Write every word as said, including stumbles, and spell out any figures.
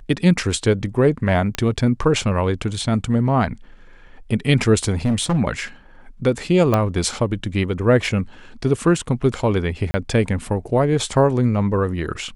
It interested the great man to attend personally to the San Tome mine. It interested him so much that he allowed this hobby to give a direction to the first complete holiday he had taken for quite a startling number of years.